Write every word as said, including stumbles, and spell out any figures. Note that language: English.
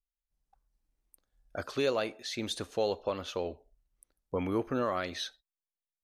A clear light seems to fall upon us all, when we open our eyes.